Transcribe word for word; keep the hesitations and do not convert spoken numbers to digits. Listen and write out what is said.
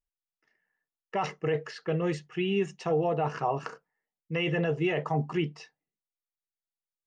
Gall brics gynnwys pridd, tywod a chalch neu ddenyddiau concrit.